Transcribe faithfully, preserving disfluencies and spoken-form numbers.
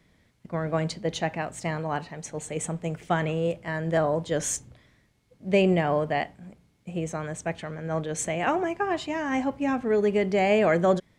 Like when we're going to the checkout stand, a lot of times he'll say something funny, and they'll just, they know that he's on the spectrum, and they'll just say, oh my gosh, yeah, I hope you have a really good day, or they'll